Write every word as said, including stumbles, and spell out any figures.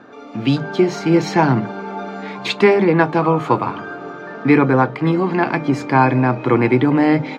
Vítěz je sám. Čte Renata Wolfová. Vyrobila knihovna a tiskárna pro nevidomé